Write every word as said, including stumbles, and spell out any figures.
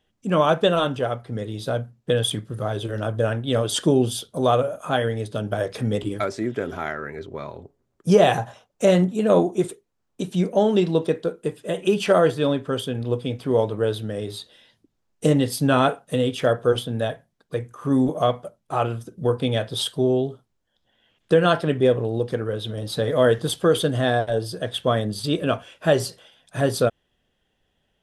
You know, I've been on job committees. I've been a supervisor and I've been on, you know, schools, a lot of hiring is done by a committee of, Oh, so you've done hiring as well. yeah. And, you know, if if you only look at the if H R is the only person looking through all the resumes and it's not an H R person that like grew up out of working at the school, they're not going to be able to look at a resume and say, all right, this person has X, Y, and Z, you know, has has